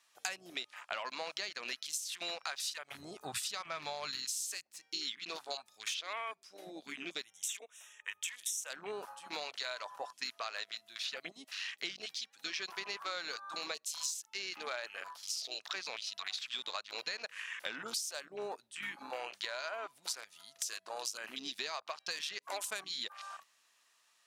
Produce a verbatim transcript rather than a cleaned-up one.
animé. Alors le manga, il en est question à Firmini au Firmament les sept et huit novembre prochains pour une nouvelle édition du Salon du Manga, alors porté par la ville de Firmini et une équipe de jeunes bénévoles dont Mathis et Noan qui sont présents ici dans les studios de Radio Ondaine. Le Salon du Manga vous invite dans un univers à partager en famille.